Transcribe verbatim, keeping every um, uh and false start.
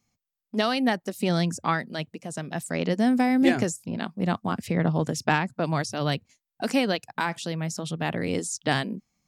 knowing that the feelings aren't like because I'm afraid of the environment, because, yeah. you know, we don't want fear to hold us back, but more so like, okay, like actually my social battery is done.